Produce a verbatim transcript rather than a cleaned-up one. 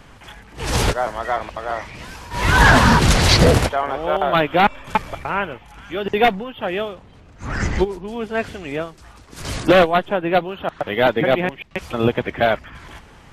I got him, I got him, I got him. Down oh side. My god. Behind him. Yo, they got boom shot, yo. Who who was next to me, yo? Look, watch out, they got boom shot. They got they got boom shot. Look at the cap.